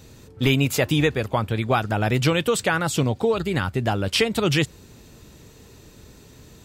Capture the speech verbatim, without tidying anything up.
Le iniziative per quanto riguarda la Regione Toscana sono coordinate dal Centro Gestione